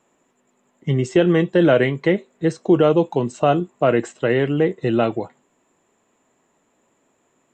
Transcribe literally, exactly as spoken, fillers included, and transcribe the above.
Inicialmente el arenque es curado con sal para extraerle el agua.